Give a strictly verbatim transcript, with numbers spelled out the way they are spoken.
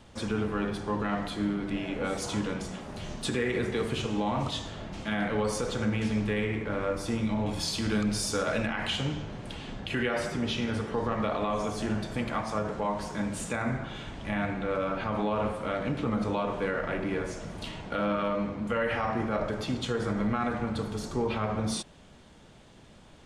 to deliver this program to the uh, students. Today is the official launch, and it was such an amazing day uh, seeing all of the students uh, in action. Curiosity Machine is a program that allows the student to think outside the box in STEM and uh, have a lot of uh, implement a lot of their ideas. Um, very happy that the teachers and the management of the school have been